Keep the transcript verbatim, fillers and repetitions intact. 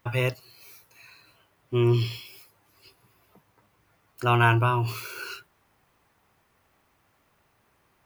เพชร อืม รอนานเปล่า?